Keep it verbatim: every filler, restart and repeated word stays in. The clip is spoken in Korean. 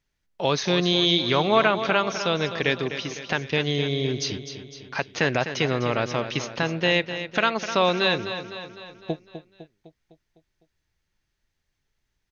어순이 영어랑 프랑스어는 그래도 비슷한 편이지. 같은 라틴 언어라서 비슷한데 프랑스어는 복-